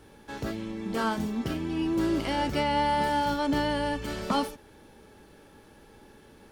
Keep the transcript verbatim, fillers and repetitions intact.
Dann ging er gerne auf